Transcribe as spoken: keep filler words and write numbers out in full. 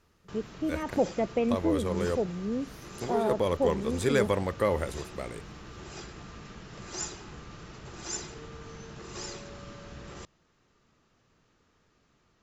ที่หน้าปกจะเป็นผู้หญิงผมvoisi jopa olla kolme, mutta sillä ei varmaan kauhean suht väliä.